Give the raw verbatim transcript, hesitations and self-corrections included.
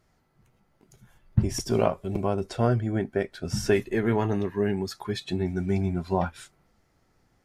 He stood up, and by the time he went back to his seat, everyone in the room was questioning the meaning of life.